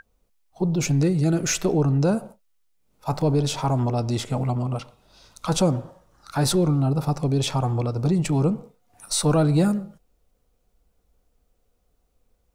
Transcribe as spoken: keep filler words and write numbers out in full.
Xuddi shunday yana uchta o'rinda fatvo berish harom bo'ladi deyishgan ulamolar. Qachon, qaysi o'rinlarda fatvo berish harom bo'ladi? Birinchi o'rin, so'ralgan